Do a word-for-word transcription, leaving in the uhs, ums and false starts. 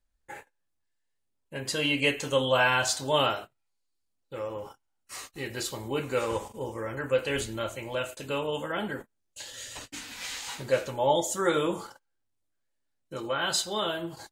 until you get to the last one. So yeah, this one would go over under, but there's nothing left to go over under. I've got them all through. The last one